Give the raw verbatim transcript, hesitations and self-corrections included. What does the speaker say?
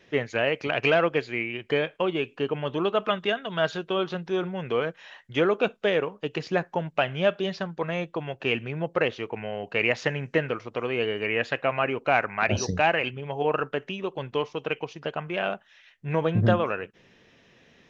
Piensa, ¿eh? Cla- claro que sí. Que, oye, que como tú lo estás planteando, me hace todo el sentido del mundo, ¿eh? Yo lo que espero es que si las compañías piensan poner como que el mismo precio, como quería hacer Nintendo los otros días, que quería sacar Mario Kart, Mario Así. Kart, el mismo juego repetido con dos o tres cositas cambiadas, noventa Ujú. dólares.